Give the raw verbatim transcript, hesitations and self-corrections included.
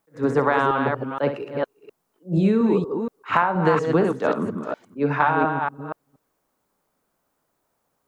was around, like, you have this wisdom, you have